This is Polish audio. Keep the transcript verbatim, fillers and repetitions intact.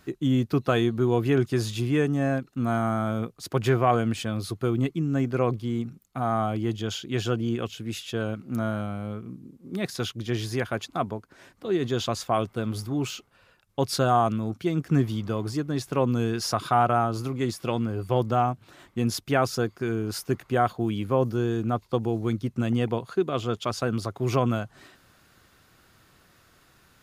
I tutaj było wielkie zdziwienie. Spodziewałem się zupełnie innej drogi, a jedziesz, jeżeli oczywiście nie chcesz gdzieś zjechać na bok, to jedziesz asfaltem wzdłuż oceanu, piękny widok. Z jednej strony Sahara, z drugiej strony woda, więc piasek, styk piachu i wody, nad tobą błękitne niebo, chyba że czasem zakurzone